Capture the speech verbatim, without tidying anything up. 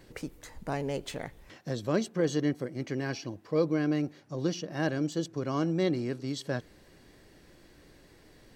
piqued by nature. As Vice President for International Programming, Alicia Adams has put on many of these festivals.